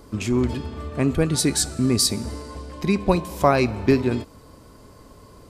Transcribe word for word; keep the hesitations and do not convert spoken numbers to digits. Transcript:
Jude and twenty-six missing. three point five billion